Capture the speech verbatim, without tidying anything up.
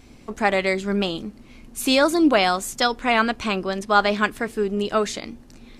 predators remain. Seals and whales still prey on the penguins while they hunt for food in the ocean.